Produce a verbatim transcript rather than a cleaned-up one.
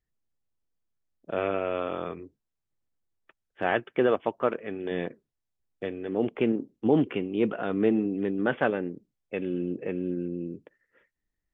آه ساعات كده بفكر ان ان ممكن ممكن يبقى من من مثلا ال ال